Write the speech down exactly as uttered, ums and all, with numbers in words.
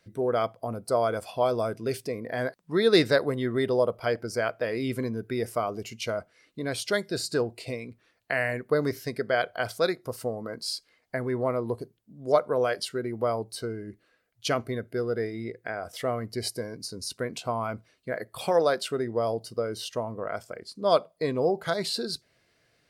brought up on a diet of high load lifting. And really that when you read a lot of papers out there, even in the B F R literature, you know, strength is still king. And when we think about athletic performance and we want to look at what relates really well to jumping ability, uh, throwing distance and sprint time, you know, it correlates really well to those stronger athletes. Not in all cases.